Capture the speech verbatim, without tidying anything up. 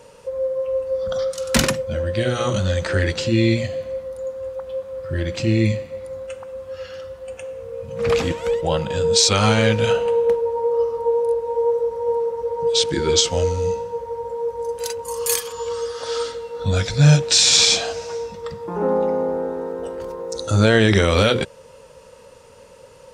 There we go, and then create a key. Create a key. Keep one inside. Must be this one. Like that. There you go. That